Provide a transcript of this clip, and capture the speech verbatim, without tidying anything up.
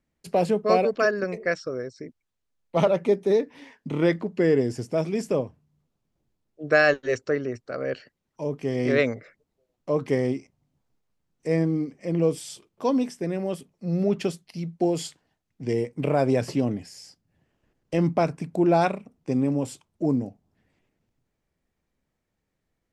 espacio Puedo para que, ocuparlo en caso de sí. para que te recuperes. ¿Estás listo? Dale, estoy lista. A ver, Ok, que venga. ok. En, en los cómics tenemos muchos tipos de radiaciones. En particular, tenemos uno